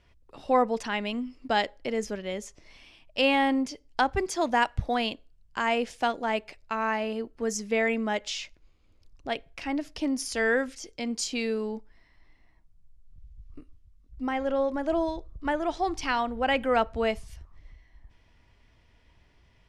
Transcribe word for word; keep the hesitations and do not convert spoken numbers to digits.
horrible timing, but it is what it is. And up until that point, I felt like I was very much like kind of conserved into my little my little my little hometown, what I grew up with.